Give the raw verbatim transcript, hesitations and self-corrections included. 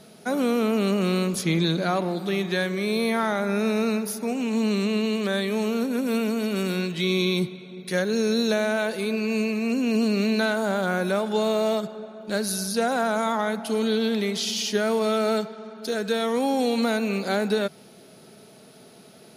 في الأرض جميعا ثم ينجيه كلا إنها لظى نزاعة للشوى تدعو من أدبر